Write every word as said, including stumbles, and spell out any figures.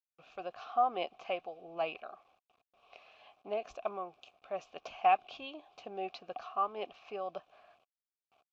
for the comment table later. Next, I'm going to press the Tab key to move to the comment field